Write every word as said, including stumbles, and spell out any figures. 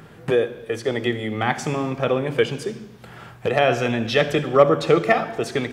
that is going to give you maximum pedaling efficiency. It has an injected rubber toe cap that's going to